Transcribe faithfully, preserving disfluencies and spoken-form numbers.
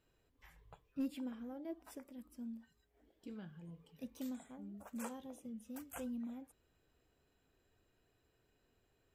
Эти махала с аттракционда? Эки махала. Эки махала. Два раза в день принимать.